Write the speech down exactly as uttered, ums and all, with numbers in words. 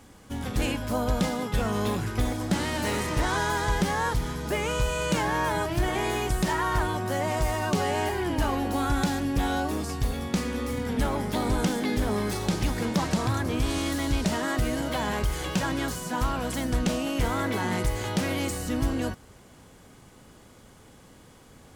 People go, there's gotta be a place out there where no one knows, no one knows. You can walk on in anytime you like, drown your sorrows in the neon lights. Pretty soon you'll